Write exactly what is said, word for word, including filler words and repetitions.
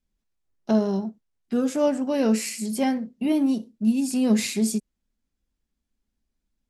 呃，比如说如果有时间，因为你你已经有实习。